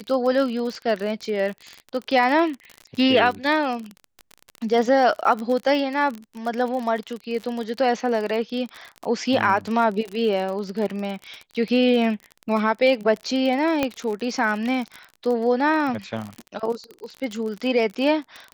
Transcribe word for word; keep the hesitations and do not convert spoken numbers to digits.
तो वो लोग यूज कर रहे हैं चेयर। तो क्या ना कि ओके। अब ना जैसे अब होता ही है ना, अब मतलब वो मर चुकी है तो मुझे तो ऐसा लग रहा है कि उसकी हम्म। आत्मा अभी भी है उस घर में। क्योंकि वहां पे एक बच्ची है ना, एक छोटी सामने, तो वो ना अच्छा। उस उस पे झूलती रहती है।